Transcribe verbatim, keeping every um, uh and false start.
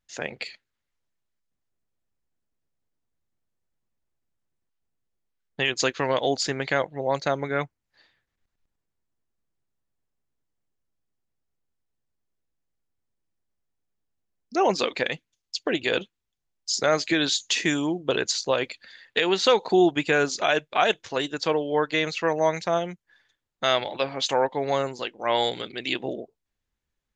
think. Maybe it's like from an old Steam account from a long time ago. That one's okay. It's pretty good. It's not as good as two, but it's like it was so cool because I I had played the Total War games for a long time. Um, all the historical ones like Rome and medieval